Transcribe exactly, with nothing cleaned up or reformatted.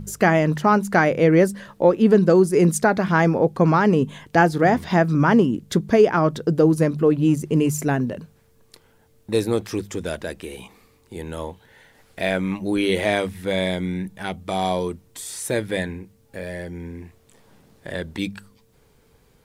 Sky and Transkei areas, or even those in Stutterheim or Komani, does R A F have money to pay out those employees in East London? There's no truth to that again, you know. Um, we have um, about seven um, uh, big